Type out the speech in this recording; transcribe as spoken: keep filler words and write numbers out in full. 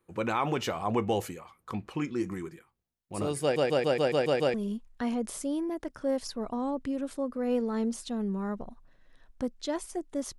But I'm with y'all. I'm with both of y'all. Completely agree with you. So it's like, like, like, like, like, like, like. I had seen that the cliffs were all beautiful gray limestone marble, but just at this